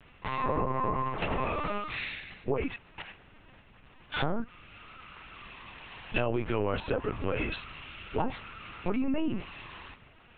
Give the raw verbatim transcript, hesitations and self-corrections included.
Wait. Huh? Now we go our separate ways. What? What do you mean?